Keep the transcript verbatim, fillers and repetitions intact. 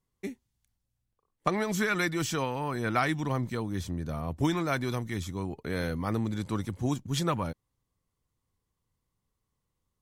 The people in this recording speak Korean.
박명수의 라디오쇼, 예, 라이브로 함께하고 계십니다. 보이는 라디오도 함께 계시고, 예, 많은 분들이 또 이렇게 보, 보시나 봐요.